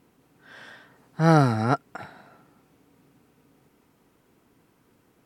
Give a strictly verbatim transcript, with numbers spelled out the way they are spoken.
あーあ